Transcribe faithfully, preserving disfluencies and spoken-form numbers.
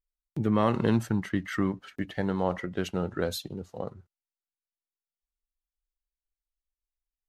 The mountain infantry troops retain a more traditional dress uniform.